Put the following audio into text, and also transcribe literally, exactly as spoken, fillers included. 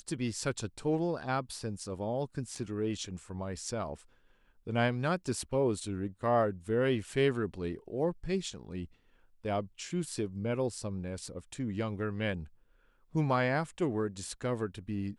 to be such a total absence of all consideration for myself that I am not disposed to regard very favorably or patiently the obtrusive meddlesomeness of two younger men, whom I afterward discovered to be